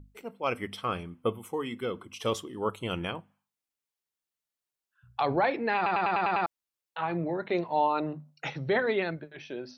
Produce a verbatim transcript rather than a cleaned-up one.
taking up a lot of your time, but before you go, could you tell us what you're working on now? Uh, right now, I'm working on a very ambitious